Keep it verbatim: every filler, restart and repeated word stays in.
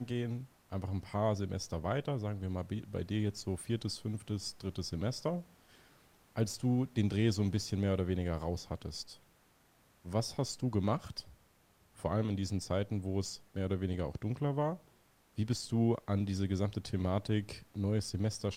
gehen einfach ein paar Semester weiter, sagen wir mal bei dir jetzt so viertes, fünftes, drittes Semester, als du den Dreh so ein bisschen mehr oder weniger raus hattest. Was hast du gemacht, vor allem in diesen Zeiten, wo es mehr oder weniger auch dunkler war? Wie bist du an diese gesamte Thematik neues Semester